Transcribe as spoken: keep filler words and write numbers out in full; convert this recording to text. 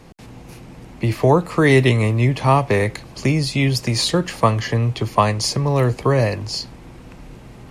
Before creating a new topic, please use the search function to find similar threads.